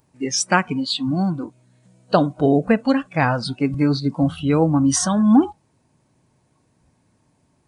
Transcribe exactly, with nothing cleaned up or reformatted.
destaque neste mundo, tampouco é por acaso que Deus lhe confiou uma missão muito